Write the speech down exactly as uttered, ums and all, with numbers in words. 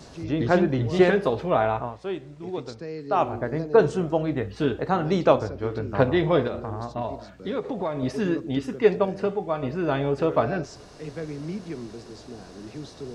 已经开始领先走出来了啊，所以如果等大盘改天更顺风一点，是，哎，它的力道可能就会更大，肯定会的啊哦，因为不管你是你是电动车，不管你是燃油车，反正。